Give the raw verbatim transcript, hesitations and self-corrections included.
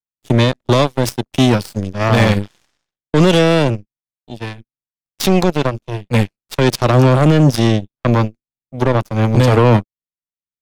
김의 Love Recipe였습니다. 네. 오늘은 이제 친구들한테 네. 저희 자랑을 하는지 한번 물어봤잖아요, 문자로. 네.